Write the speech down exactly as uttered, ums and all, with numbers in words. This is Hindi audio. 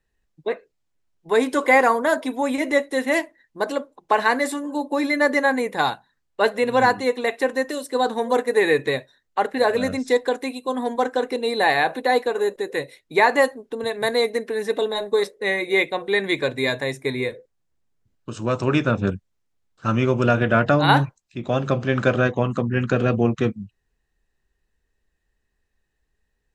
वही वही तो कह रहा हूं ना कि वो ये देखते थे, मतलब पढ़ाने से उनको कोई लेना देना नहीं था। बस दिन भर हम्म। आते एक लेक्चर देते, उसके बाद होमवर्क दे देते, और फिर अगले दिन बस। चेक करते कि कौन होमवर्क करके नहीं लाया है, पिटाई कर देते थे। याद है तुमने, मैंने एक दिन प्रिंसिपल मैम को इस, ये कंप्लेन भी कर दिया था इसके लिए। कुछ हुआ थोड़ी था फिर, हम ही को बुला के डांटा उनने हाँ। कि कौन कंप्लेन कर रहा है, कौन कंप्लेन कर रहा है बोल के।